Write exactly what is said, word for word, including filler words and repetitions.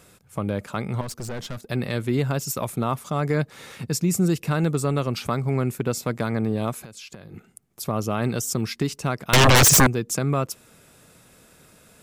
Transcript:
Von der Krankenhausgesellschaft N R W heißt es auf Nachfrage, es ließen sich keine besonderen Schwankungen für das vergangene Jahr feststellen. Zwar seien es zum Stichtag einunddreißigsten Dezember